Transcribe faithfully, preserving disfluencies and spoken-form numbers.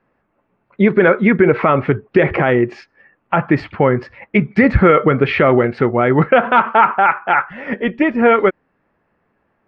you've been a, you've been a fan for decades at this point. It did hurt when the show went away. It did hurt when